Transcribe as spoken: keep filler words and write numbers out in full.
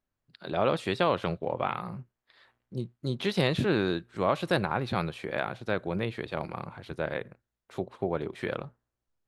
聊聊学校生活吧。你你之前是主要是在哪里上的学呀？是在国内学校吗？还是在出出国留学了？